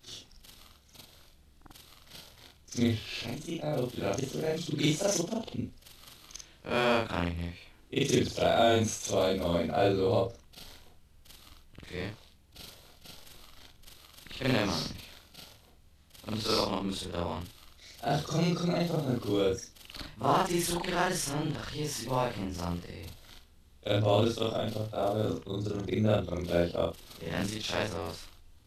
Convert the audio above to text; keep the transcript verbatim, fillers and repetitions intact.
Ist mir scheißegal, ob du da bist oder nicht. Du gehst das so hoppen. Äh, kann ich nicht. Ich tippe drei, eins, zwei, neun, also hopp. Okay. Ich bin der immer nicht. Und es wird auch noch ein bisschen dauern. Ach komm, komm einfach mal kurz. Warte, ich suche gerade Sand. Ach, hier ist überall kein Sand, ey. Dann baut es doch einfach da unsere Kinder dann gleich ab. Ja, dann sieht scheiße aus.